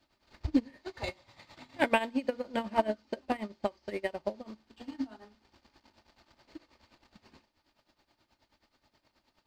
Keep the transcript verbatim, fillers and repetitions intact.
Okay. Never mind, he doesn't know how to sit by himself, so you gotta hold him. Put your hands on him.